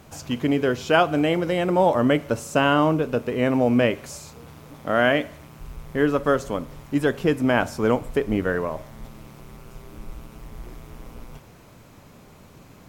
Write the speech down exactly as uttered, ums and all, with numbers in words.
You can either shout the name of the animal or make the sound that the animal makes. All right? Here's the first one. These are kids' masks, so they don't fit me very well.